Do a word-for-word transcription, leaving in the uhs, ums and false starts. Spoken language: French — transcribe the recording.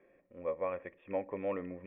On va voir effectivement comment le mouvement